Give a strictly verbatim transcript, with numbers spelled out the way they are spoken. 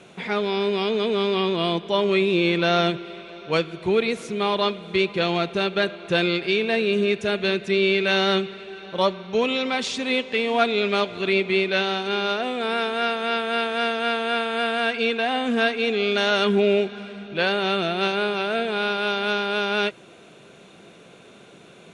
طويلا واذكر اسم ربك وتبتل إليه تبتيلا رب المشرق والمغرب لا إله إلا هو لا